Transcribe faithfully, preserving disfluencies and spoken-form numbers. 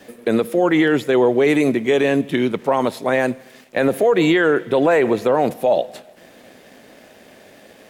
In the forty years they were waiting to get into the promised land, and the forty-year delay was their own fault.